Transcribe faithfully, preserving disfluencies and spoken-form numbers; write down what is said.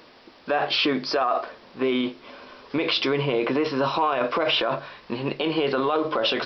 that shoots up the mixture in here, because this is a higher pressure, and in, in here is a low pressure.